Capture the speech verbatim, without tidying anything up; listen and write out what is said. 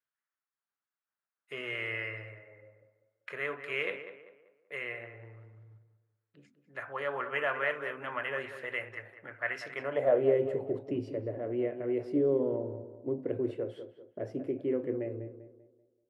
Eh, creo que eh, las voy a volver a ver de una manera diferente. Me parece que no les había hecho justicia, las había, había sido muy prejuicioso. Así que quiero que me,